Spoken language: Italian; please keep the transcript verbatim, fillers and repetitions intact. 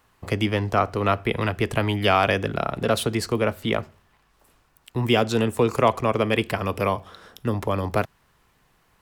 che è diventato una, una pietra miliare della, della sua discografia. Un viaggio nel folk rock nordamericano però non può non parlare.